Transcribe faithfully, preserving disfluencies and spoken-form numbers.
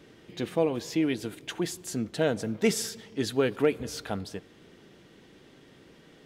To follow a series of twists and turns, and this is where greatness comes in.